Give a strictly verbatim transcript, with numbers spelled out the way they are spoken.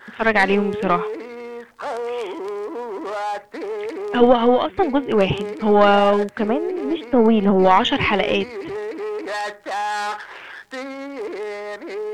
اتفرج عليهم بصراحة. هو هو اصلا جزء واحد، هو وكمان مش طويل، هو عشر حلقات.